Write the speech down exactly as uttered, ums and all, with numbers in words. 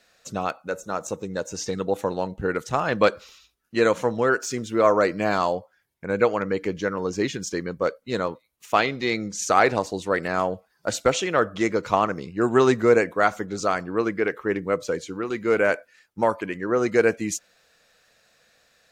It's not, that's not something that's sustainable for a long period of time. But, you know, from where it seems we are right now, and I don't want to make a generalization statement, but, you know, finding side hustles right now, especially in our gig economy, you're really good at graphic design. You're really good at creating websites. You're really good at marketing. You're really good at these.